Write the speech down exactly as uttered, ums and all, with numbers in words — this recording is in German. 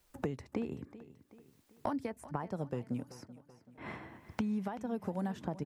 bild punkt de. Und jetzt weitere Bild News. Die weitere Corona-Strategie